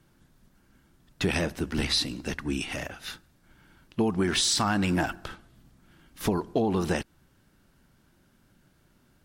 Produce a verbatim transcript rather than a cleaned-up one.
to have the blessing that we have. Lord, we're signing up for all of that.